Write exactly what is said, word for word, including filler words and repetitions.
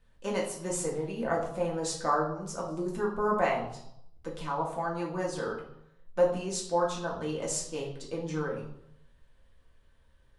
In its vicinity are the famous gardens of Luther Burbank, the California Wizard, but these fortunately escaped injury.